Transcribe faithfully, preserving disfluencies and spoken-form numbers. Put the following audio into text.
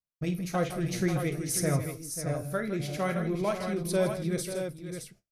may even try to retrieve it itself. At the very least, China will likely observe the U S